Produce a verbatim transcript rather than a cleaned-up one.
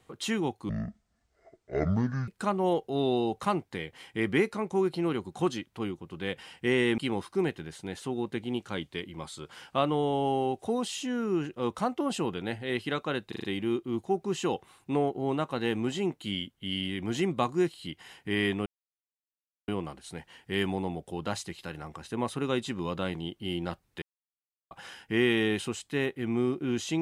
中国、うんアメリカの艦艇、えー、米艦攻撃能力誇示ということで、えー、も含めてですね総合的に書いています。あのー、広州広東省でね、えー、開かれている航空ショーの中で無人機無人爆撃機、えー、のようなですね、えー、ものもこう出してきたりなんかして、まあ、それが一部話題になって、えー、そして無新